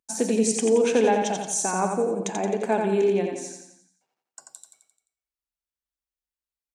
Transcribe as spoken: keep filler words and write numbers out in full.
die historische Landschaft Savo und Teile Kareliens.